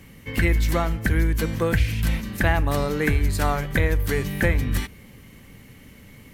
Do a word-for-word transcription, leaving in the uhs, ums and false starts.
Kids run through the bush, families are everything.